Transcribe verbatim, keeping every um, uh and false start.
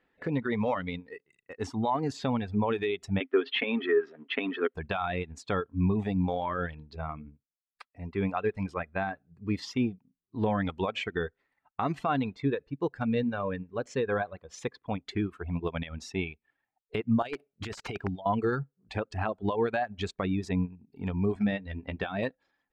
Couldn't agree more. I mean, as long as someone is motivated to make those changes and change their, their diet and start moving more and um, and doing other things like that, we see lowering of blood sugar. I'm finding too that people come in though, and let's say they're at like a six point two for hemoglobin A one C. It might just take longer to, to help lower that just by using, you know, movement and, and diet.